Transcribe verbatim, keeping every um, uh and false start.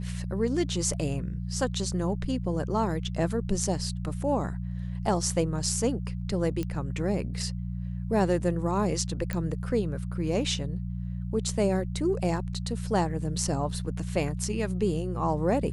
life, a religious aim, such as no people at large ever possessed before, else they must sink till they become dregs, rather than rise to become the cream of creation, which they are too apt to flatter themselves with the fancy of being already.